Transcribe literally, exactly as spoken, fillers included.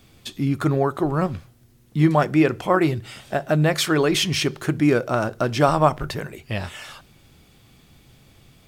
you can work a room. You might be at a party, and a, a next relationship could be a, a, a job opportunity. Yeah.